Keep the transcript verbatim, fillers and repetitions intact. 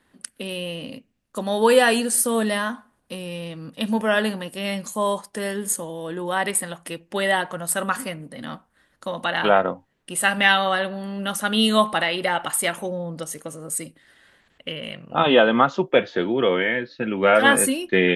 Eh, como voy a ir sola, eh, es muy probable que me quede en hostels o lugares en los que pueda conocer más gente, ¿no? Como para, Claro. quizás me hago algunos amigos para ir a pasear juntos y cosas así. Eh, Ah, y además súper seguro, ¿eh? Ese lugar, ah, sí. este,